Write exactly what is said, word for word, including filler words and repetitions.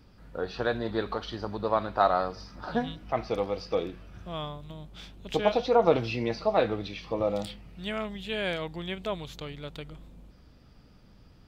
średniej wielkości zabudowany taras. Mhm. Tam sobie rower stoi. A, no. Znaczy, to po co ci rower w zimie? Schowaj go gdzieś w cholerę. Nie mam gdzie, ogólnie w domu stoi dlatego.